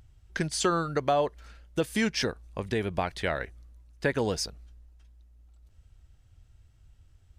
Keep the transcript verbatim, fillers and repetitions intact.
concerned about the future of David Bakhtiari. Take a listen.